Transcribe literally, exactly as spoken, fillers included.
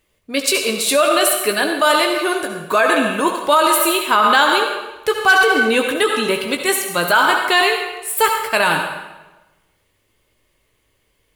مےٚ چھ انشورنس کٕنن والٮ۪ن ہُنٛد گۄڈٕ لوٗکھ پالیسی ہاوناوٕنۍ تہٕ پتہٕ نیُک نیُک لیكھمٕتِس وضاحت کرٕنۍ سخ کھران۔